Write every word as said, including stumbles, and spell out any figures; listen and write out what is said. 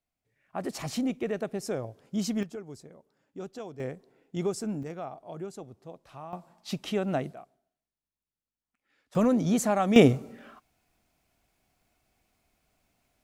아주 자신 있게 대답했어요. 이십일 절 보세요. 여짜오되 이것은 내가 어려서부터 다 지키었나이다. 저는 이 사람이